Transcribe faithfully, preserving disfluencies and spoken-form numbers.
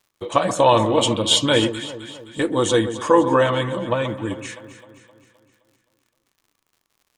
Python wasn't a snake, it was a programming language.